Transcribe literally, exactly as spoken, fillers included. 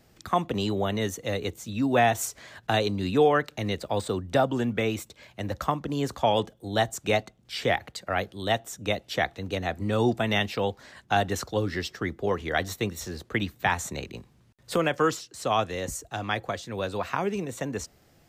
company. One is uh, it's U S uh, in New York, and it's also Dublin based, and the company is called Let's Get Checked. All right, Let's Get Checked. And again, I have no financial uh, disclosures to report here. I just think this is pretty fascinating. So when I first saw this, uh, my question was, well, how are they going to send this